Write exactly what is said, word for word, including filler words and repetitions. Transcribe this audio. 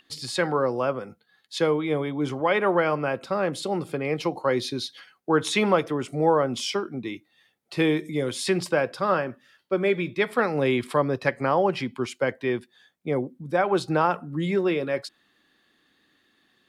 December eleventh. So, you know, it was right around that time, still in the financial crisis, where it seemed like there was more uncertainty to, you know, since that time, but maybe differently from the technology perspective, you know, that was not really an ex.